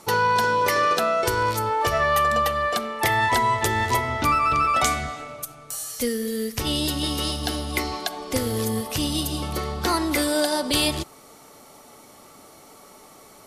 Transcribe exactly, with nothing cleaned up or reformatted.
Từ khi, từ khi con vừa biết